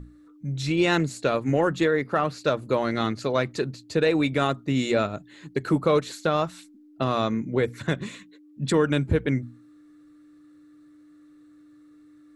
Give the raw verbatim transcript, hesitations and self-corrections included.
G M stuff, more Jerry Krause stuff going on. So like t- today we got the uh, the Kukoc stuff um, with Jordan and Pippen